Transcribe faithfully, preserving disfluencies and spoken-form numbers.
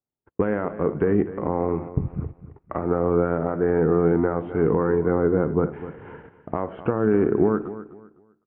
layout update. Um, I know that I didn't really announce it or anything like that, but I've started work